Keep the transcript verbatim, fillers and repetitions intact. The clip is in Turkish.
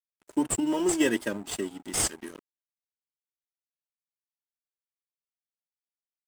kurtulmamız gereken bir şey gibi hissediyorum.